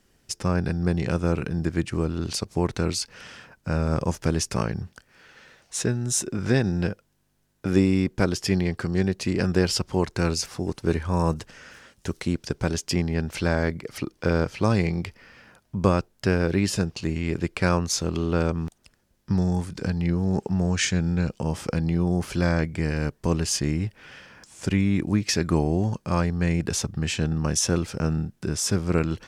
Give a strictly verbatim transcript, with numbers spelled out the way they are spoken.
and many other individual supporters uh, of Palestine. Since then, the Palestinian community and their supporters fought very hard to keep the Palestinian flag fl- uh, flying, but uh, recently the council um, moved a new motion of a new flag uh, policy. Three weeks ago, I made a submission myself and uh, several